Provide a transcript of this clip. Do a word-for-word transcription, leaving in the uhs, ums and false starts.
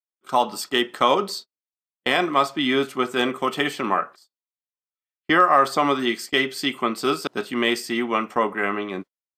called escape codes and must be used within quotation marks. Here are some of the escape sequences that you may see when programming in